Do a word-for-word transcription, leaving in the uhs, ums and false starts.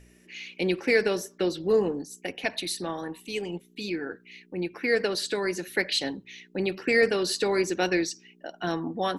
and you clear those those wounds that kept you small and feeling fear, when you clear those stories of friction, when you clear those stories of others um, want